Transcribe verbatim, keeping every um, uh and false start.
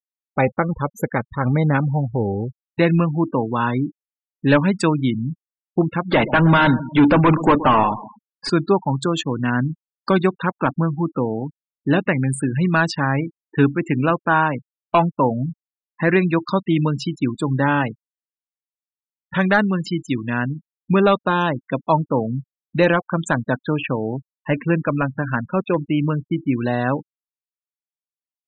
ไปตั้งทัพสกัดทางแม่น้ำฮองโหแดนเมืองฮูโตไว้แล้วให้โจหยินคุมทัพใหญ่ตั้งมั่นอยู่ตำบลกัวต่อส่วนตัวของโจโฉนั้นก็ยกทัพกลับเมืองฮูโตแล้วแต่งหนังสือให้ม้าใช้ถือไปถึงเล่าใต้อองตงให้เร่งยกเข้าตีเมืองชีจิ๋วจงได้ทางด้านเมืองชีจิ๋วนั้นเมื่อเล่าใต้กับอองตงได้รับคำสั่งจากโจโฉให้เคลื่อนกำลังทหารเข้าโจมตีเมืองชีจิ๋วแล้ว